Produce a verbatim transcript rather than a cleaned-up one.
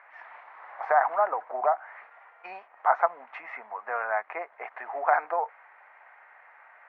O sea, es una locura y pasa muchísimo. De verdad que estoy jugando